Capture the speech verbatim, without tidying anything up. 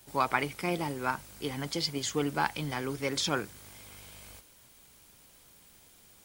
o aparezca el alba y la noche se disuelva en la luz del sol.